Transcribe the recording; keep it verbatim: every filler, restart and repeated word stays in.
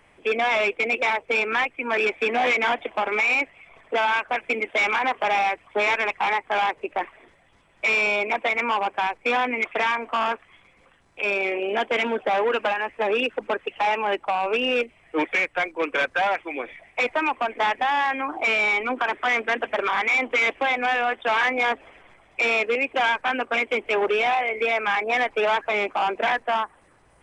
diecinueve, y tiene que hacer máximo diecinueve noches por mes, trabaja el fin de semana para llegar a la canasta básica. Eh, no tenemos vacaciones, francos, eh, no tenemos seguro para nuestros hijos porque caemos de COVID. ¿Ustedes están contratadas? ¿Cómo es? Estamos contratadas, ¿no? eh, nunca nos ponen planta permanente. Después de nueve, ocho años, eh, vivís trabajando con esta inseguridad, el día de mañana te bajan el contrato.